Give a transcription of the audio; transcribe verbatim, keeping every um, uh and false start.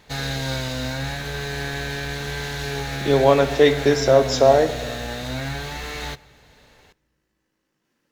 You want to take this outside?